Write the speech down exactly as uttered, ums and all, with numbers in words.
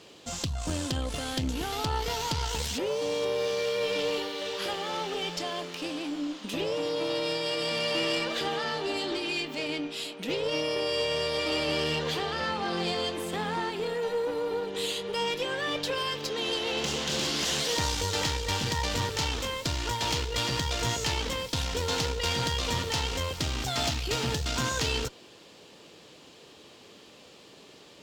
We'll open your doors. Dream how we're talking. Dream how we're living. Dream how I answer you. That you attract me like a magnet, like a magnet. Hold me like a magnet. Pull me like a magnet. Like you only.